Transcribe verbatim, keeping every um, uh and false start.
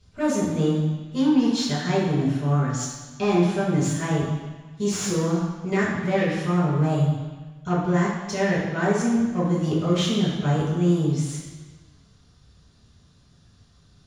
Presently, he reached a height in the forest, and from this height he saw, not very far away, a black turret rising over the ocean of bright leaves.